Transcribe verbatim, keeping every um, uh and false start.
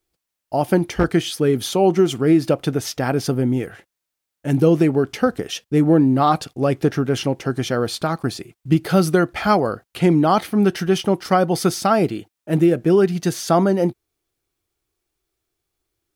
Often Turkish slave soldiers raised up to the status of emir. And though they were Turkish, they were not like the traditional Turkish aristocracy, because their power came not from the traditional tribal society and the ability to summon and